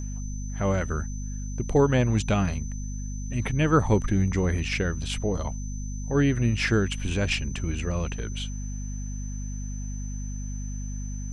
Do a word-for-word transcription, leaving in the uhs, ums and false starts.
However, the poor man was dying, and could never hope to enjoy his share of the spoil, or even ensure its possession to his relatives.